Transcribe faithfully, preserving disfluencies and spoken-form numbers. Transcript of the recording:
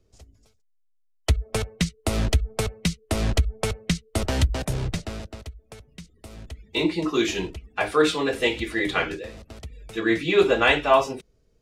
In conclusion, I first want to thank you for your time today. The review of the nine thousand